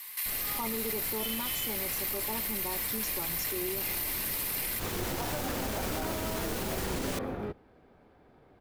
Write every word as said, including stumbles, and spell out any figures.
Cuando el director Max Sennett se fue para fundar Keystone Studio,